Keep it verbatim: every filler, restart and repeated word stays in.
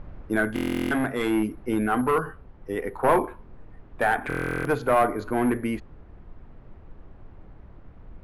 you know, give him a, a number, a, a quote, that this dog is going to be